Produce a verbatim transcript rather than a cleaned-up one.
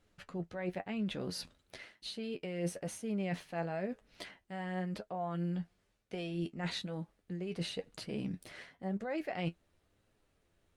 called Braver Angels. She is a senior fellow and on the national leadership team. And Braver Angels